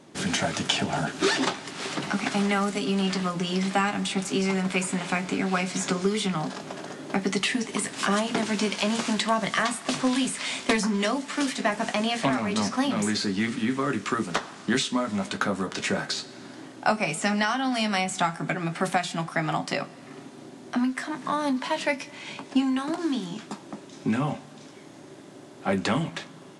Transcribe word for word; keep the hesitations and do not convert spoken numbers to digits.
And tried to kill her. Okay, I know that you need to believe that. I'm sure it's easier than facing the fact that your wife is delusional. Right, but the truth is, I never did anything to Robin. Ask the police. There's no proof to back up any of her oh, no, outrageous no, claims. No, Lisa, you've, you've already proven it. You're smart enough to cover up the tracks. Okay, so not only am I a stalker, but I'm a professional criminal, too. I mean, come on, Patrick. You know me. No, I don't.